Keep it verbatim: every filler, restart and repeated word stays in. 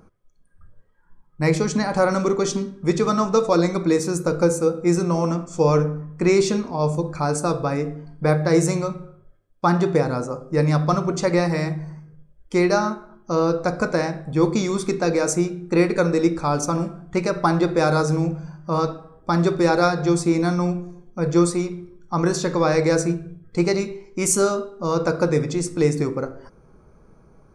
Next question है अठारह number question, which one of the following places तखत is known for creation of Khalsa bye baptising पंज प्याराज। यानी आपां नूं पूछा गया है किहड़ा तखत है जो कि यूज़ किया गया सी क्रिएट करने के लिए खालसा नूं, ठीक है, पंज प्याराज नूं, पंज प्यारा जो सी इन्हां नूं जो सी अमृत छकवाया गया सी, ठीक है जी, इस तखत दे विच इस प्लेस के उपर।